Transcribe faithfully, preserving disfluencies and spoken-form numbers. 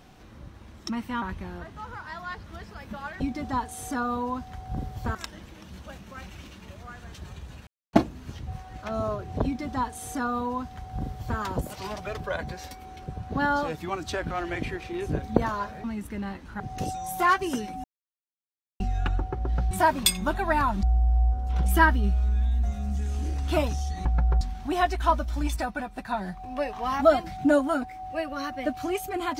My family back up. I thought her eyelash glitched and I got her. You did that so fast. Oh, you did that so fast. That's a little bit of practice. Well, so if you want to check on her, make sure she is it. Yeah, Emily's gonna cry. Savvy! Savvy, look around. Savvy. Okay. We had to call the police to open up the car. Wait, what happened? Look, no, look. Wait, what happened? The policeman had to